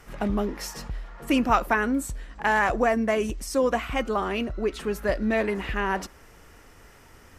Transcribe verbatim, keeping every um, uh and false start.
amongst theme park fans uh, when they saw the headline, which was that Merlin had